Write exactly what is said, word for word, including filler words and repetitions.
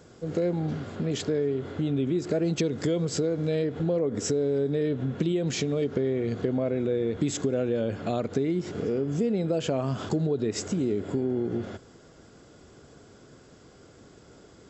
Suntem niște indivizi care încercăm să ne, mă rog, să ne pliem și noi pe, pe marele piscuri ale artei, venind așa cu modestie, cu